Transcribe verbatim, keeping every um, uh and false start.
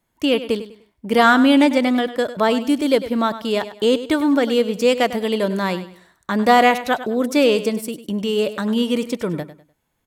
ത്തിയെട്ടിൽ ഗ്രാമീണ ജനങ്ങൾക്ക് വൈദ്യുതി ലഭ്യമാക്കിയ ഏറ്റവും വലിയ വിജയകഥകളിലൊന്നായി അന്താരാഷ്ട്ര ഊർജ ഏജൻസി ഇന്ത്യയെ അംഗീകരിച്ചിട്ടുണ്ട്.